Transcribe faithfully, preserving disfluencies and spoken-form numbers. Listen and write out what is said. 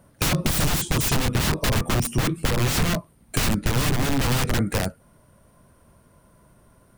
Era predisposició natural a reconstruir el problema que anteriorment no havia trencat.